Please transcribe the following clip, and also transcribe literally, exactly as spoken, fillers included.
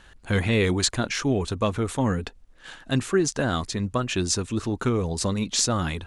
Her hair was cut short above her forehead, and frizzed out in bunches of little curls on each side.